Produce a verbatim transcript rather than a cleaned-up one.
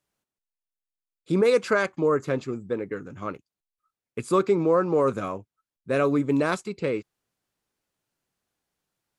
He may attract more attention with vinegar than honey. It's looking more and more, though, that it'll leave a nasty taste